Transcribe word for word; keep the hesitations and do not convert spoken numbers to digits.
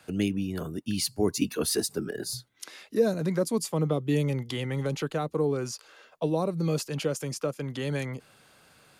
maybe, you know, the esports ecosystem is. Yeah, and I think that's what's fun about being in gaming venture capital is a lot of the most interesting stuff in gaming